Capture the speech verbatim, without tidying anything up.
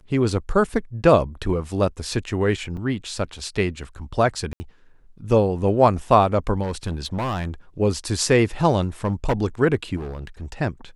He was a perfect dub to have let the situation reach such a stage of complexity, though the one thought uppermost in his mind was to save Helen from public ridicule and contempt.